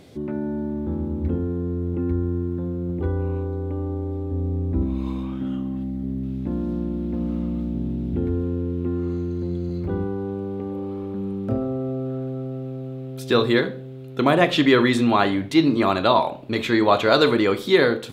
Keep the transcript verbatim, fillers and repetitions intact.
Still here? There might actually be a reason why you didn't yawn at all. Make sure you watch our other video here to